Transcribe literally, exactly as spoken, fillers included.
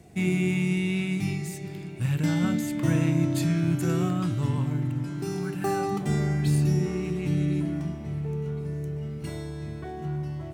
Let us pray to the Lord. Lord, have mercy.